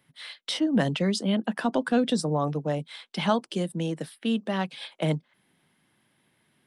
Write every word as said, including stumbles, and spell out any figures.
two mentors, and a couple coaches along the way to help give me the feedback and